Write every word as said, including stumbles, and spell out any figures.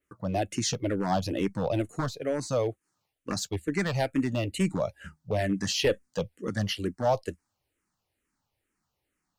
when that tea shipment arrives in April. And of course, it also, lest we forget, it happened in Antigua when the ship that eventually brought the